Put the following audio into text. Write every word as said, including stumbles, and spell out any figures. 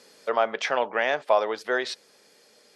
My maternal grandfather was very